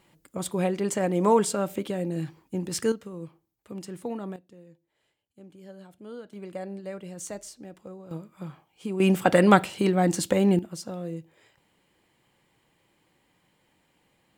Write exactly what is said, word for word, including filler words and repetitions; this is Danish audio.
og skulle have alle deltagerne i mål, så fik jeg en, en besked på, på min telefon om, at øh, jamen, de havde haft møde, og de ville gerne lave det her sats med at prøve at, at hive en fra Danmark hele vejen til Spanien, og så... Øh,